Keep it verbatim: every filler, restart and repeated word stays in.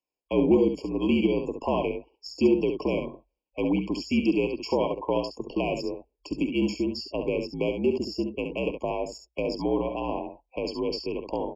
A word from the leader of the party stilled their clamor, and we proceeded at a trot across the plaza to the entrance of as magnificent an edifice as mortal eye has rested upon.